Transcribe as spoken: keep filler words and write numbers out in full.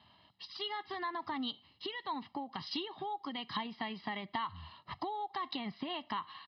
しちがつなのかにヒルトン福岡シーホークで開催された福岡県製菓